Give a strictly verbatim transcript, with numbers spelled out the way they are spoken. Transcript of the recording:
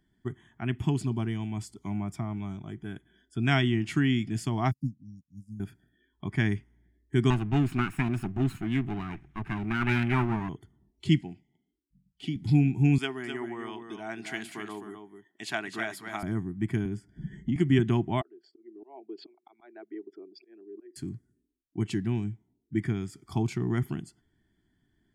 I didn't post nobody on my on my timeline like that. So now you're intrigued, and so I think, okay, here goes a boost. Not saying it's a boost for you, but like, okay, now they're in your world. Keep them. Keep whom who's ever in your world that I didn't transfer over, over and try to grasp them however, because you could be a dope artist. Don't get me wrong, but some, I might not be able to understand or relate to what you're doing because cultural reference.